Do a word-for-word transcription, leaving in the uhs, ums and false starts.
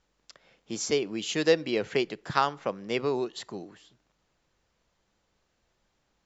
he said we shouldn't be afraid to come from neighbourhood schools